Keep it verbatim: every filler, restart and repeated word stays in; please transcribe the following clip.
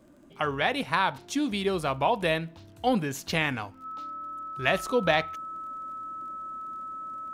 I already have two videos about them on this channel. Let's go back